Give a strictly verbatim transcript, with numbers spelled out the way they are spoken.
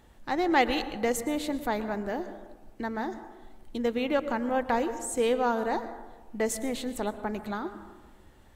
அதே மாதிரி destination file வந்து நம்ம இந்த வீடியோ கன்வெர்ட் ஆகி சேவ் ஆகிற டெஸ்டினேஷன் செலக்ட் பண்ணிக்கலாம்.